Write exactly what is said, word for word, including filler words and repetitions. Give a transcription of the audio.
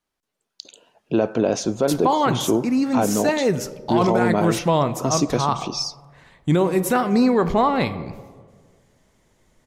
La place Waldeck-Rousseau à Nantes lui rend hommage, ainsi qu'à son fils. You know, it's not me replying.